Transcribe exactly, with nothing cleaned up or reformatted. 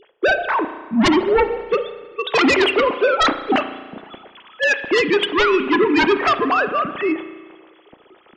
Biggest road, you don't need to compromise on peace.